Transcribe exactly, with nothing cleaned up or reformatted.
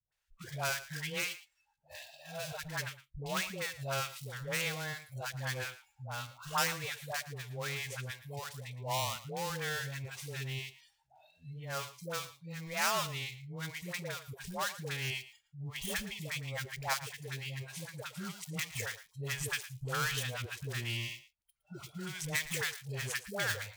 uh, create a, a kind of blanket of surveillance, a kind of um, highly effective ways of enforcing law and order in the city. You know, so in reality, when we think of the smart city, we should be thinking of the captured city in the sense of whose interest is this version of the city, whose interest is it serving.